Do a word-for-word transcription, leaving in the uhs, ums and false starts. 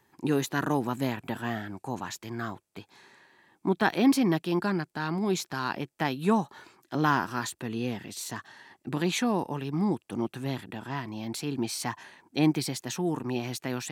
joista rouva Verdurin kovasti nautti. Mutta ensinnäkin kannattaa muistaa, että jo La Raspellierissä Brichot oli muuttunut Verdurinien silmissä entisestä suurmiehestä, jos